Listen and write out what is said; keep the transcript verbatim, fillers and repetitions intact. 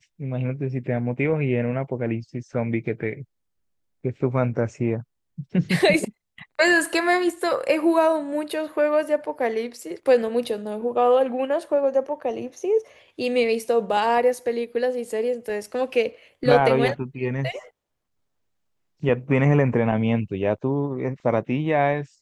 Imagínate si te da motivos y en un apocalipsis zombie que te, que es tu fantasía. Ay, sí. Pues es que me he visto, he jugado muchos juegos de apocalipsis, pues no muchos, no he jugado algunos juegos de apocalipsis y me he visto varias películas y series, entonces como que lo Claro, tengo en... ya tú tienes, ya tú tienes el entrenamiento, ya tú, eh, para ti ya es